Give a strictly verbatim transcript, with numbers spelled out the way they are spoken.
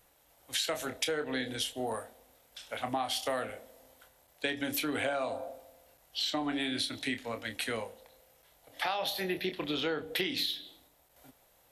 who've suffered terribly in this war that Hamas started. They've been through hell. So many innocent people have been killed. The Palestinian people deserve peace.